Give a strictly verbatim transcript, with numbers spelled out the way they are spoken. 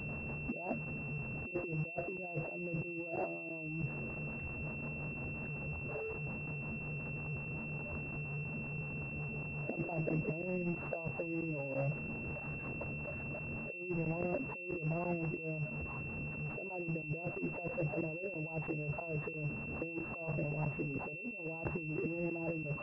Yep. This is definitely has something to do with, um, some type of brain stuffing or food and lunch, food and bones, yeah. Somebody been definitely touching some of it and watching it hard too. Doing stuff and watching it. So they've been watching you in and out in the